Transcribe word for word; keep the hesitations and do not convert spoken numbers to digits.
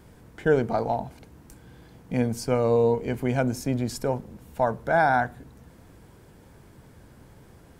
purely by loft. And so if we had the C G still far back,